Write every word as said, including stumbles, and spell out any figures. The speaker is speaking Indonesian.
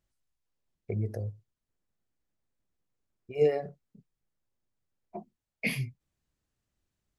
kayak gitu. Iya.